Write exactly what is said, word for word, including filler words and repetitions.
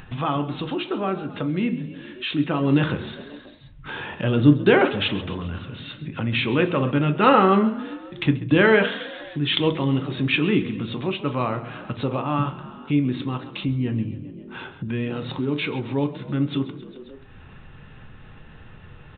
כבר בסופו של דבר זה תמיד שליטה על הנכס. אלא זו דרך לשלוט על הנכס. אני שולט על הבן אדם כדרך לשלוט על הנכסים שלי, כי בסופו של דבר הצוואה היא מסמך קנייני. והזכויות שעוברות באמצעות